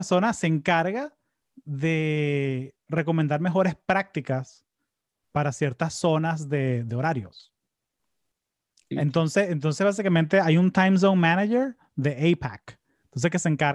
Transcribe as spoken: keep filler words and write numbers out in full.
persona se encarga de recomendar mejores prácticas para ciertas zonas de, de horarios. Sí. Entonces, entonces, básicamente hay un Time Zone Manager de A PAC. Entonces, que se encarga